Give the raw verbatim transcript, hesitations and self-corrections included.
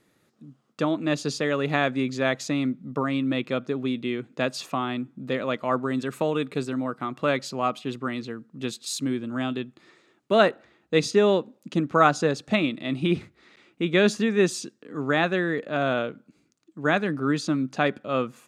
don't necessarily have the exact same brain makeup that we do. That's fine. They're like our brains are folded because they're more complex. Lobsters' brains are just smooth and rounded, but they still can process pain. And he he goes through this rather uh, rather gruesome type of